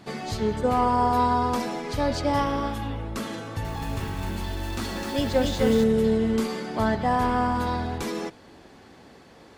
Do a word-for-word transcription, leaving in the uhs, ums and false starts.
是座秋家，你就是我的